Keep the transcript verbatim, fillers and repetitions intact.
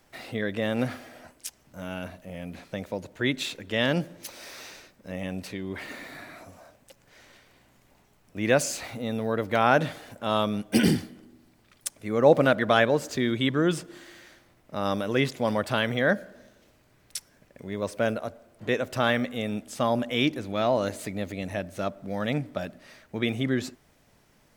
here again, uh, and thankful to preach again, and to lead us in the Word of God. Um, if you would open up your Bibles to Hebrews, um, at least one more time here. We will spend a bit of time in Psalm eight as well, a significant heads-up warning, but we'll be in Hebrews